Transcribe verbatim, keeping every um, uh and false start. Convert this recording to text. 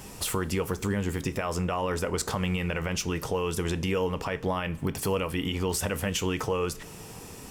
for a deal for three hundred fifty thousand dollars that was coming in that eventually closed. There was a deal in the pipeline with the Philadelphia Eagles that eventually closed.